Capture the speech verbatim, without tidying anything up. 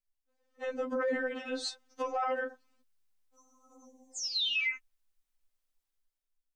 And the brighter it is, the louder.